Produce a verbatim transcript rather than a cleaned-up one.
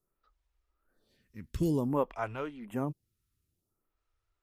and pull him up. I know you jump.